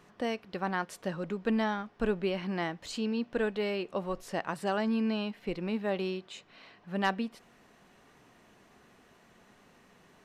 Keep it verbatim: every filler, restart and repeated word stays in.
pátek dvanáctého dubna proběhne přímý prodej ovoce a zeleniny firmy Velič v nabídce